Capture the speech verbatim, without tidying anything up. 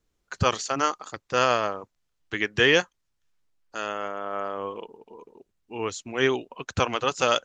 اكتر سنة اخدتها بجدية، آه واسمه ايه، واكتر مدرسة